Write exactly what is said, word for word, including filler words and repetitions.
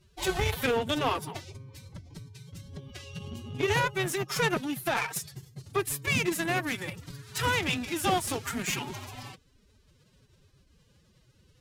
to refill the nozzle. It happens incredibly fast, but speed isn't everything. Timing is also crucial.